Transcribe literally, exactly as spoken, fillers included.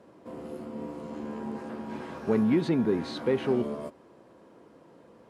When using these special